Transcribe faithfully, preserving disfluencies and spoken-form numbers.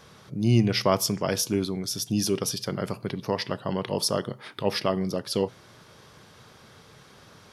nie eine Schwarz- und Weiß-Lösung. Es ist nie so, dass ich dann einfach mit dem Vorschlaghammer drauf sage, draufschlage und sage, so,